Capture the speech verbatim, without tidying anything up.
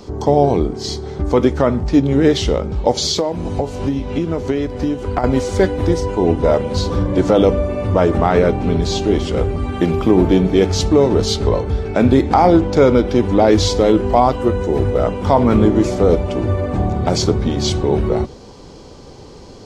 calls for the continuation of some of the innovative and effective programs developed by my administration, including the Explorers Club and the Alternative Lifestyle Pathway Program, commonly referred to as the Peace Program.